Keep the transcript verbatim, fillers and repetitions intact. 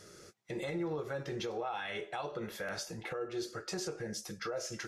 An annual event in July, Alpenfest, encourages participants to dress in